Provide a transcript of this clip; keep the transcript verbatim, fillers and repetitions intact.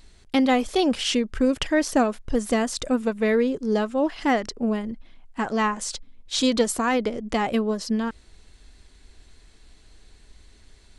And I think she proved herself possessed of a very level head when, at last, she decided that it was not.